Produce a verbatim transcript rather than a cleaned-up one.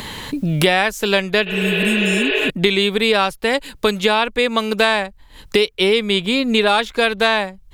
Gas cylinder delivery मील delivery आस्तै पंजाह् रपेऽ मंगदा ऐ ते एह् मिगी निराश करदा ऐ।